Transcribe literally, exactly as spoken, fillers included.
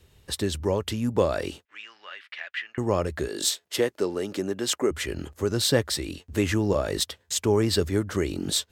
is brought to you by Real Life Captioned Eroticas. Check the link in the description for the sexy, visualized stories of your dreams.